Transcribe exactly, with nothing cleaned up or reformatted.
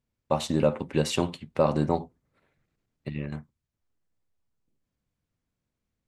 partie de la population qui part dedans. Et, euh,